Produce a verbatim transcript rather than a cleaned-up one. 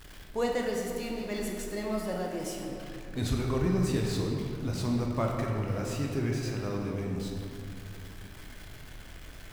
Puede resistir niveles extremos de radiación. En su recorrido hacia el Sol, la sonda Parker volará siete veces al lado de Venus.